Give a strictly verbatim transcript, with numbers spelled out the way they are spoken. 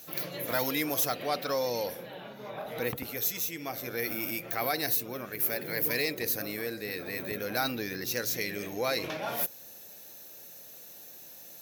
Reunimos a cuatro prestigiosísimas y, re, y, y cabañas y bueno, refer, referentes a nivel de, de, del Holando y del Jersey del Uruguay.